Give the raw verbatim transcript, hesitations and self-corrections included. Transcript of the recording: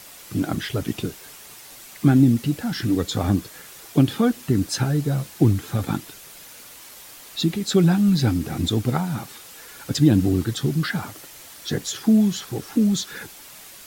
bin am Schlawittel. Man nimmt die Taschenuhr zur Hand und folgt dem Zeiger unverwandt. Sie geht so langsam dann, so brav, als wie ein wohlgezogen Schaf, setzt Fuß vor Fuß,